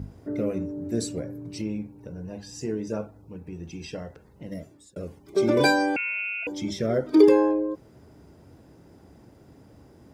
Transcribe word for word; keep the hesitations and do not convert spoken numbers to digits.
going this way. G, then the next series up would be the G sharp and A. So G, G sharp,